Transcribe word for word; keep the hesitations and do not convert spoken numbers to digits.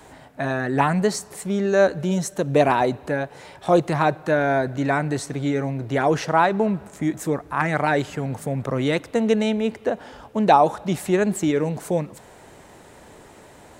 äh, Landeszivildienst bereit. Heute hat äh, die Landesregierung die Ausschreibung für, zur Einreichung von Projekten genehmigt und auch die Finanzierung von